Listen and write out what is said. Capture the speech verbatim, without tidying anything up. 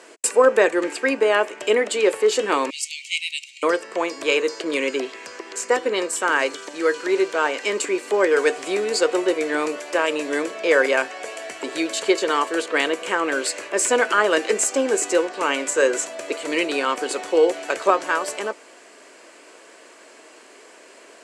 This four-bedroom, three-bath, energy-efficient home is located in the North Point gated community. Stepping inside, you are greeted by an entry foyer with views of the living room, dining room area. The huge kitchen offers granite counters, a center island, and stainless steel appliances. The community offers a pool, a clubhouse, and a